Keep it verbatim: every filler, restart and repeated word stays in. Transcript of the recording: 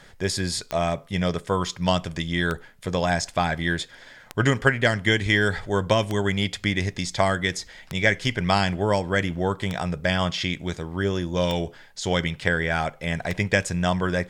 This is, uh, you know, the first month of the year for the last five years. We're doing pretty darn good here. We're above where we need to be to hit these targets. And you got to keep in mind, we're already working on the balance sheet with a really low soybean carryout. And I think that's a number that